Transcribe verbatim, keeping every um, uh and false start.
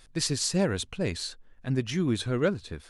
This is Sarah's place, and the Jew is her relative.